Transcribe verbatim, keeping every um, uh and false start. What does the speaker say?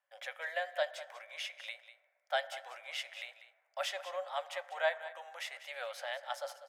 तांचे कडल्यान तांची भुरगीं शिकलीं तांची भुरगीं शिकलीं अशें करून आमचें पुराय कुटुंब शेती वेवसायांत आसा सर.